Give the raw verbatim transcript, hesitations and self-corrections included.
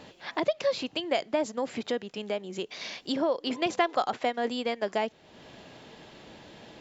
I think cause she think that there's no future between them is it 以后 if next time got a family then the guy